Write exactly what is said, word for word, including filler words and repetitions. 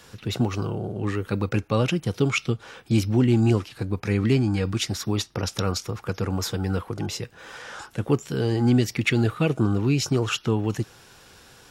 То есть можно уже как бы предположить о том, что есть более мелкие как бы проявления необычных свойств пространства, в котором мы с вами находимся. Так вот, немецкий ученый Хартман выяснил, что вот эти